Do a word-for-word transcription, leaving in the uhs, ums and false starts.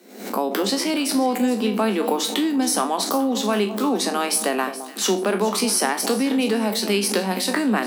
Kaupluses herismood müügil palju kostüüme, samas ka uus valik bluuse naistele. Superboxis säästupirnid üheksateist üheksakümmend.